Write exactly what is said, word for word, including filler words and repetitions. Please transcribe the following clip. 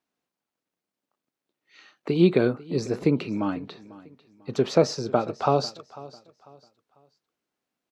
The ego is the thinking mind. It obsesses about the past,